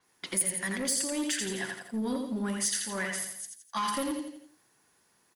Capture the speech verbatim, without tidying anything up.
is an understory tree of cool, moist forests, often